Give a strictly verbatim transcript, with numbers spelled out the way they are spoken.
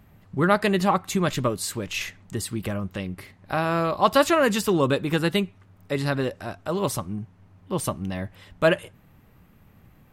We're not going to talk too much about Switch this week, I don't think. Uh, I'll touch on it just a little bit because I think I just have a, a, a little something, a little something there. But